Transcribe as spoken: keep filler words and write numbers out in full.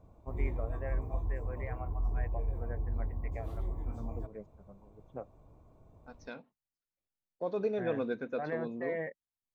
মোটামুটি দশ হাজারের মধ্যে হইলে আমার মনে হয় কক্সবাজার সিনেমাটি থেকে আমরা খুব সুন্দর মতো ঘুরে আসতে পারবো, বুঝছো? আচ্ছা, কতদিনের হ্যাঁ, জন্য যেতে চাচ্ছ তাহলে হচ্ছে বন্ধু?